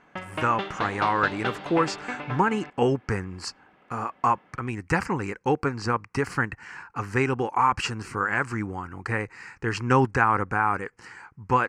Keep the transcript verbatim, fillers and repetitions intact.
the priority. And of course, money opens uh, up, I mean, definitely it opens up different available options for everyone, okay? There's no doubt about it. But